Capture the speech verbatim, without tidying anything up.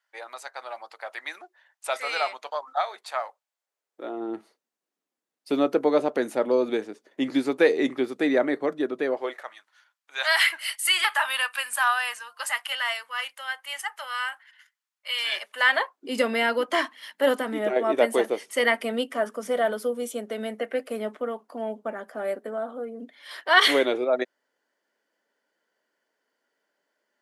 Y andas sacando la moto, quédate misma, saltas sí. de la moto para un lado y chao. Ah. Entonces no te pongas a pensarlo dos veces. Incluso te, incluso te iría mejor yéndote debajo del camión. O sea, sí, yo también he pensado eso. O sea, que la dejo ahí toda tiesa, toda eh, sí. plana, y yo me hago ta. Pero también te, me pongo a pensar, acuestas. ¿Será que mi casco será lo suficientemente pequeño por, como para caber debajo de un...? Bueno, eso también.